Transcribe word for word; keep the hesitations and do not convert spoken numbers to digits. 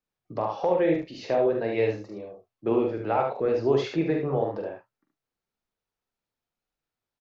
Bachory pisiały na jezdnię, były wyblakłe, złośliwe i mądre.